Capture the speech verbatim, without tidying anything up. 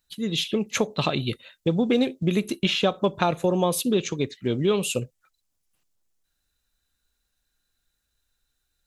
İkili ilişkim çok daha iyi. Ve bu benim birlikte iş yapma performansımı bile çok etkiliyor biliyor musun?